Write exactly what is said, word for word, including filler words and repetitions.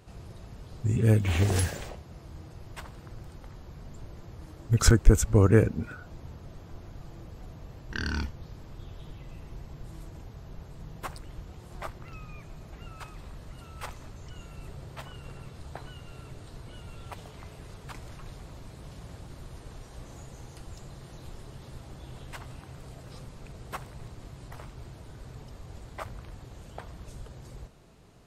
the edge here. Looks like that's about it.